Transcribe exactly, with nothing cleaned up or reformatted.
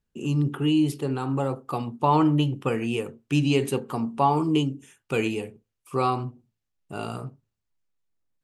increase the number of compounding per year, periods of compounding per year from uh,